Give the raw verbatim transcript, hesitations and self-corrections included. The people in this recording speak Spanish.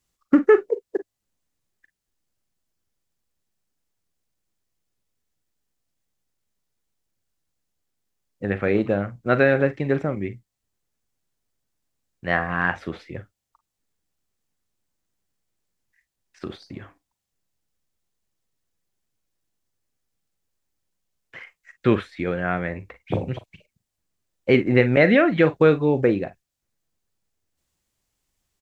El de fueguito. ¿No tenés la skin del zombie? Nah, sucio. Sucio. Sucio nuevamente. El de en medio yo juego Veigar.